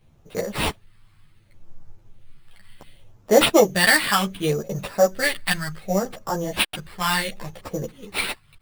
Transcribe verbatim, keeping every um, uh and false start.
this. This will better help you interpret and report on your supply activities.